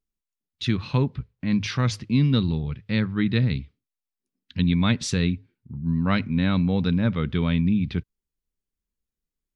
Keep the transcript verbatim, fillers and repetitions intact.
to hope and trust in the Lord every day. And you might say, right now more than ever do I need to